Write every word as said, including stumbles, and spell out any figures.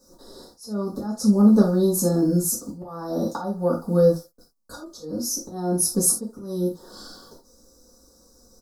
So that's one of the reasons why I work with coaches, and specifically